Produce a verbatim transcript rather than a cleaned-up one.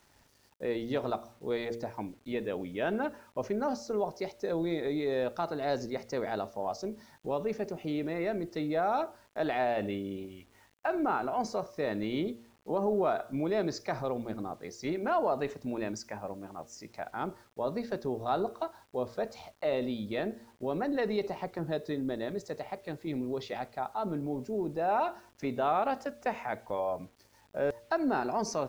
يغلق ويفتحهم يدويا. وفي نفس الوقت يحتوي قاط العازل يحتوي على فواصل وظيفة حماية من التيار العالي. أما العنصر الثاني وهو ملامس كهرومغناطيسي. ما وظيفة ملامس كهرومغناطيسي كأم؟ وظيفته غلق وفتح آليا. ومن الذي يتحكم في هذه الملامس؟ تتحكم فيهم الوشعة كأم الموجودة في دارة التحكم. أما العنصر